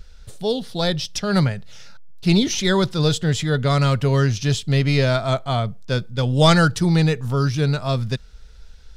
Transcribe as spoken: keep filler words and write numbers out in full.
full-fledged tournament. Can you share with the listeners here at Gone Outdoors just maybe a, a, a the the one or two minute version of the